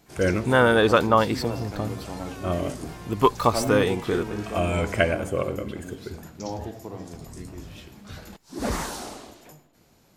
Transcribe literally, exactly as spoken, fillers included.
Fair enough. No, no, no, it was like ninety something times. Oh, right. The book cost thirteen quid. Oh, okay, that's what I got mixed up with.